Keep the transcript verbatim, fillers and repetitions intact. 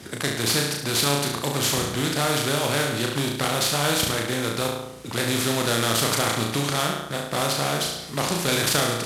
Kijk, er zit, er is natuurlijk ook een soort buurthuis wel. Hè. Je hebt nu het Paashuis, maar ik denk dat dat... Ik weet niet of jongeren daar nou zo graag naartoe gaan, naar het Paashuis. Maar goed, wellicht zou het